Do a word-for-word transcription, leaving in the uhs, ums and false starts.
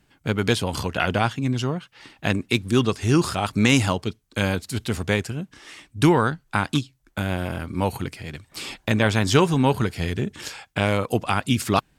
We hebben best wel een grote uitdaging in de zorg. En ik wil dat heel graag meehelpen uh, te, te verbeteren door A I uh, mogelijkheden. En daar zijn zoveel mogelijkheden uh, op A I-vlak.